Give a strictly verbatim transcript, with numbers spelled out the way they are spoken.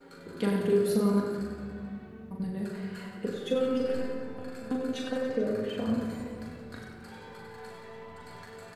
gördüğüm zaman onları tutuyorum. Çıkartıyorum şu an.